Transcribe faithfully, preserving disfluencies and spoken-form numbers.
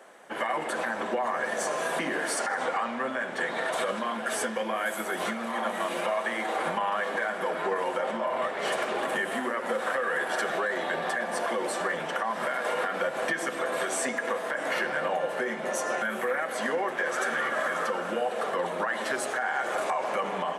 Devout and wise, fierce and unrelenting, the monk symbolizes a union among body, mind, and the world at large. If you have the courage to brave intense close-range combat and the discipline to seek perfection in all things, then perhaps your destiny is to walk the righteous path of the monk.